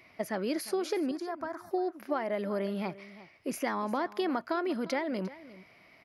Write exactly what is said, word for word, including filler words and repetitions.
तस्वीर social media पर खूब वायरल हो रही हैं। इस्लामाबाद के मकामी होटल में